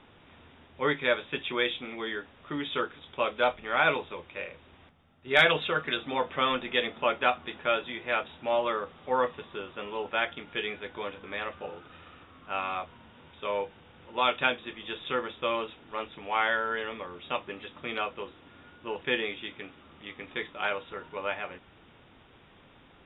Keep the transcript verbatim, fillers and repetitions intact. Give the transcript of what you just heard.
Or you could have a situation where your cruise circuit's plugged up and your idle's okay. The idle circuit is more prone to getting plugged up because you have smaller orifices and little vacuum fittings that go into the manifold. Uh, so a lot of times if you just service those, run some wire in them or something, just clean out those little fittings, you can you can fix the idle circuit without having